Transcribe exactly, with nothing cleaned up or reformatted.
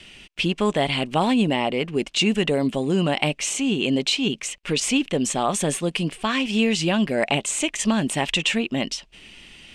People that had volume added with Juvederm Voluma X C in the cheeks perceived themselves as looking five years younger at six months after treatment.